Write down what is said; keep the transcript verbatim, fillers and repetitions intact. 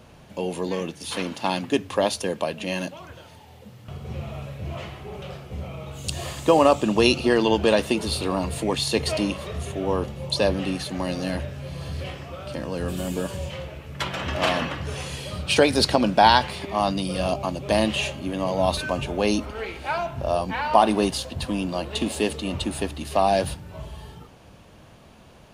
overload at the same time. Good press there by Janet. Going up in weight here a little bit. I think this is around four sixty, four seventy, somewhere in there. Can't really remember. Um, strength is coming back on the uh, on the bench, even though I lost a bunch of weight. Um, body weight's between like two fifty and two fifty-five.